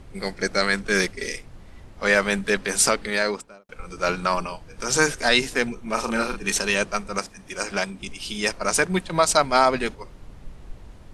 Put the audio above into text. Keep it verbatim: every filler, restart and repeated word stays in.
completamente de que obviamente pensó que me iba a gustar, pero en total no, no. Entonces ahí se, más o menos utilizaría tanto las mentiras blanquirijillas para ser mucho más amable con,